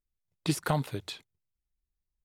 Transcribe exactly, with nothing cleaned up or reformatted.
discomfort.